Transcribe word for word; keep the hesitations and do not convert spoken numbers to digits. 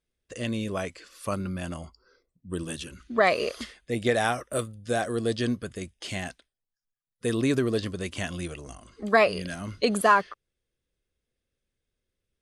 any like fundamental religion. Right. They get out of that religion, but they can't. They leave the religion, but they can't leave it alone. Right. You know? Exactly.